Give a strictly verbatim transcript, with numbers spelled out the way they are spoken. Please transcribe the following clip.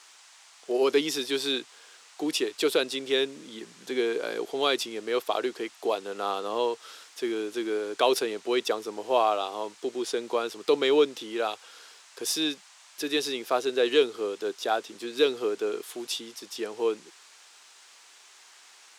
我我的意思就是，姑且就算今天也这个呃婚外情也没有法律可以管了啦，然后这个这个高层也不会讲什么话啦，然后步步升官什么都没问题啦。可是这件事情发生在任何的家庭，就是任何的夫妻之间或